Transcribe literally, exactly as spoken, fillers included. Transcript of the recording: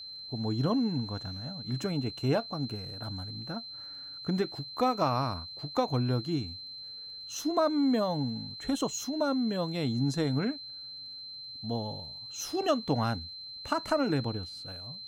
뭐 이런 거잖아요. 일종의 이제 계약 관계란 말입니다. 근데 국가가, 국가 권력이 수만 명, 최소 수만 명의 인생을 뭐 수년 동안 파탄을 내버렸어요.